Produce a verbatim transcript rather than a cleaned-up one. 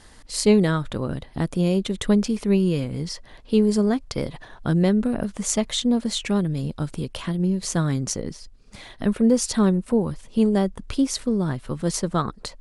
Soon afterward, at the age of twenty-three years, he was elected a member of the section of astronomy of the Academy of Sciences, and from this time forth he led the peaceful life of a savant,